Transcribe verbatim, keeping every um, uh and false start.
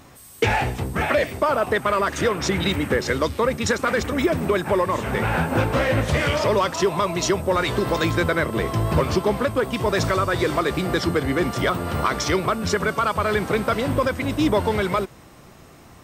Prepárate para la acción sin límites. El Doctor X está destruyendo el Polo Norte. Solo Action Man, Misión Polar y tú podéis detenerle. Con su completo equipo de escalada y el maletín de supervivencia, Action Man se prepara para el enfrentamiento definitivo con el mal...